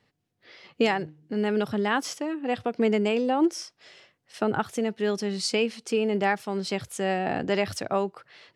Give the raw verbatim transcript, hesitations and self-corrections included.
Ja, en dan hebben we nog een laatste, rechtbank Midden-Nederland van achttien april tweeduizend zeventien. En daarvan zegt uh, de rechter ook